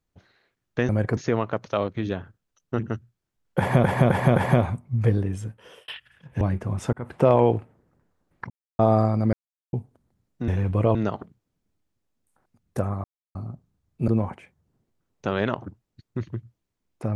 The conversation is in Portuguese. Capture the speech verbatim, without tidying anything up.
América. Pensei uma capital aqui já. Beleza. Vai, então, essa capital tá na América do Sul. É, Hum, bora lá. Não, Tá na do Norte. também não. Tá